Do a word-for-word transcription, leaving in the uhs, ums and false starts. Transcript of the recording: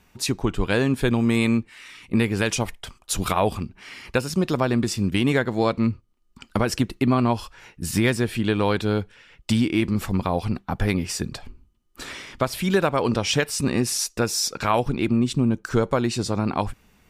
soziokulturellen Phänomen in der Gesellschaft zu rauchen. Das ist mittlerweile ein bisschen weniger geworden, aber es gibt immer noch sehr, sehr viele Leute, die eben vom Rauchen abhängig sind. Was viele dabei unterschätzen, ist, dass Rauchen eben nicht nur eine körperliche, sondern auch